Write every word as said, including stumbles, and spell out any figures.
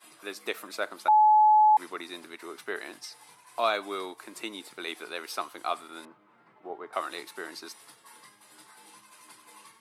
there's different circumstances, everybody's individual experience. I will continue to believe that there is something other than what we're currently experiencing